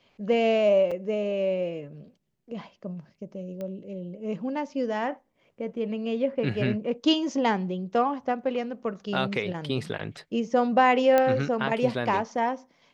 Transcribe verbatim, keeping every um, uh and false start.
de, de, ay, ¿cómo es que te digo? El- el- es una ciudad que tienen ellos que Ujú. quieren, eh, King's Landing, todos están peleando por Ah, King's ok, Landing. Kingsland. Y son varios, Ujú. son Ah, King's varias Landing. casas